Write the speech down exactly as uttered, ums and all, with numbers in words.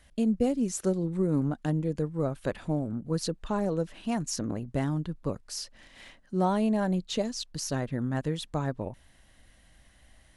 In Betty's little room under the roof at home was a pile of handsomely bound books, lying on a chest beside her mother's Bible.